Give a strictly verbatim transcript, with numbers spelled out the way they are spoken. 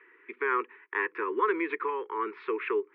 be found at uh, London Music Hall on social